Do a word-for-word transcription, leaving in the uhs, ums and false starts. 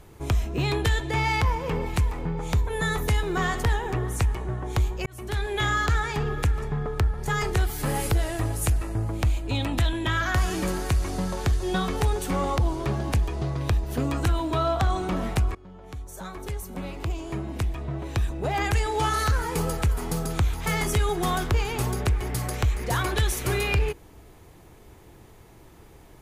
In the day, nothing matters. It's the night, time that flatters. In the night, no control. Through the wall, something's breaking. Wearing white as you walking down the street.